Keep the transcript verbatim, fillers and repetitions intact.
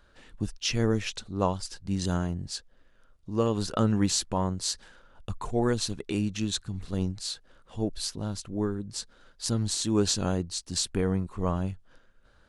with cherished lost designs, love's unresponse, a chorus of ages' complaints, hope's last words, some suicide's despairing cry.